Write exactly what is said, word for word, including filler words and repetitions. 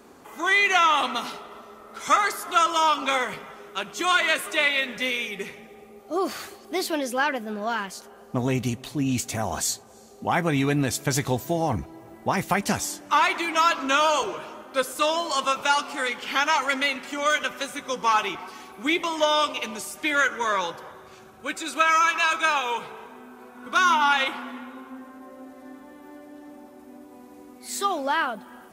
Freedom! Cursed no longer! A joyous day indeed! Oof, this one is louder than the last. Milady, please tell us. Why were you in this physical form? Why fight us? I do not know! The soul of a Valkyrie cannot remain pure in a physical body. We belong in the spirit world, which is where I now go. Goodbye! So loud.